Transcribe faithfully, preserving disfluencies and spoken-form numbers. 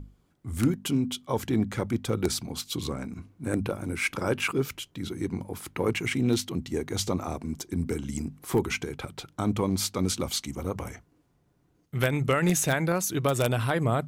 wütend auf den Kapitalismus zu sein, nennt er eine Streitschrift, die soeben auf Deutsch erschienen ist und die er gestern Abend in Berlin vorgestellt hat. Anton Stanislawski war dabei. Wenn Bernie Sanders über seine Heimat